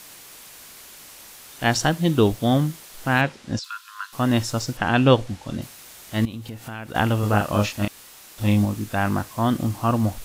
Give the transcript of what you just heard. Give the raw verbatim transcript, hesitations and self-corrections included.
در سطح دوم فرد نسبت به مکان احساس تعلق میکنه، یعنی اینکه فرد علاوه بر آشنایی موجود در مکان اونها رو